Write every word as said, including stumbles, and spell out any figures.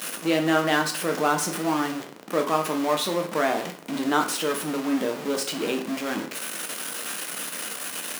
The unknown asked for a glass of wine, broke off a morsel of bread, and did not stir from the window whilst he ate and drank.